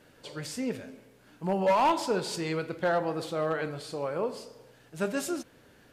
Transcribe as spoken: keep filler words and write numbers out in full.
receive it. And what we'll also see with the parable of the sower and the soils is that this is